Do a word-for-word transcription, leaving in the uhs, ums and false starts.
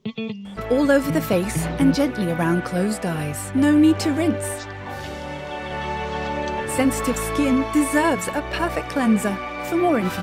All over the face and gently around closed eyes. No need to rinse. Sensitive skin deserves a perfect cleanser. For more information,